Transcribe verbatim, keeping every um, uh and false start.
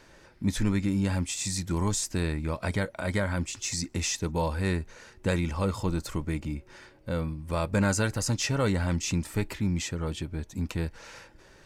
میتونه بگه این یه همچین چیزی درسته یا اگر اگر همچین چیزی اشتباهه دلیل‌های خودت رو بگی. و به نظرت اصلا چرا یه همچین فکری میشه راجبت؟ اینکه